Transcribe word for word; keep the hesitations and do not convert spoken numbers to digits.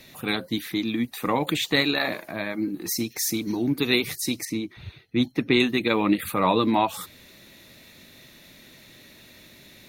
relativ viele Leute Fragen stellen, ähm, sei es im Unterricht, sei es in Weiterbildungen, die ich vor allem mache.